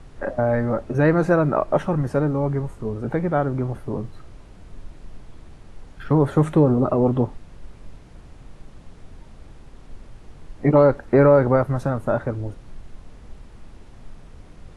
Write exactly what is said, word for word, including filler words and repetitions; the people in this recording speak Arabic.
ايوه، زي مثلا اشهر مثال اللي هو جيم اوف ثرونز، انت كده عارف جيم اوف ثرونز. شوف شفته ولا لا برضه؟ ايه رايك ايه رايك بقى في مثلا في اخر موسم؟